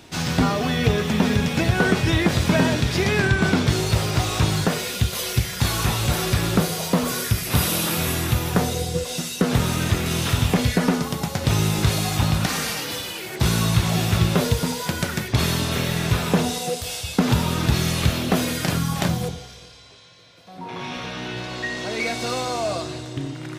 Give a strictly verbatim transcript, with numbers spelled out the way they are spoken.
ありがとう。